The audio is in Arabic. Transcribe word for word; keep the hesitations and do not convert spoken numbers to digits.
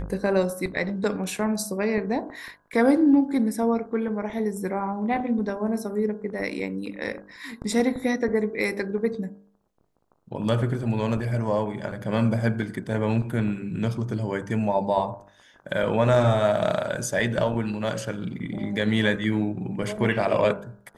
ده خلاص يبقى نبدأ مشروعنا الصغير ده. كمان ممكن نصور كل مراحل الزراعة ونعمل مدونة صغيرة كده يعني، آه، نشارك فيها تجارب آه، تجربتنا. والله فكرة المدونة دي حلوة أوي، أنا كمان بحب الكتابة، ممكن نخلط الهوايتين مع بعض. آه، وأنا سعيد أوي المناقشة الجميلة دي، وبشكرك على وقتك.